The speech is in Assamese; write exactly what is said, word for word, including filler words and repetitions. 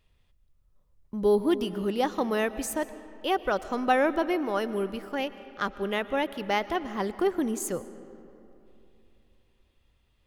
বহু দীঘলীয়া সময়ৰ পিছত এয়া প্ৰথমবাৰৰ বাবে মই মোৰ বিষয়ে আপোনাৰ পৰা কিবা এটা ভালকৈ শুনিছোঁ।